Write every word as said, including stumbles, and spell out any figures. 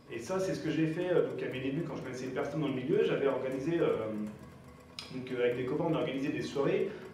Et ça, c'est ce que j'ai fait donc, à mes débuts quand je connaissais personne dans le milieu. J'avais organisé, euh, donc, avec des copains, on a organisé des soirées